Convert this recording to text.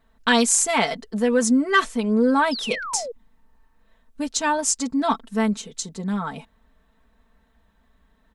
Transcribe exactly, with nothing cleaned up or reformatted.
I said there was nothing like it, which Alice did not venture to deny.